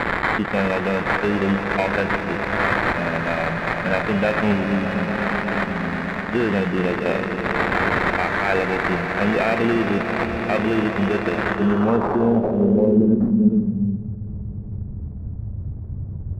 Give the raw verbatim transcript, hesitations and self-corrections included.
He can learn freely, authentically, and um, and I think that's one of the reasons we're going to do like a, a high level team. And yeah, I believe it. I believe we can get there. The more students, the more